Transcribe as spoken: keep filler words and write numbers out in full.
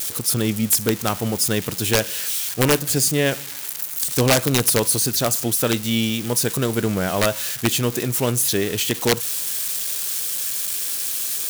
jako co nejvíc být nápomocnej, protože ono je to přesně tohle jako něco, co si třeba spousta lidí moc jako neuvědomuje, ale většinou ty influenceri ještě kor